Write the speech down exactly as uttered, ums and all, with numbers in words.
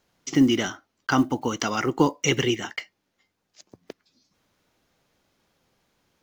bereizten dira kanpoko eta barruko hebridak.